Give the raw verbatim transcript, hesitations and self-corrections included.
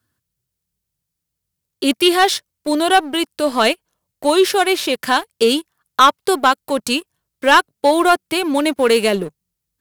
ইতিহাস পুনরাবৃত্ত হয় কৈশোরে শেখা এই আপ্তবাক্যটি প্রাক্ প্রৌঢ়ত্বে মনে পড়ে গেল।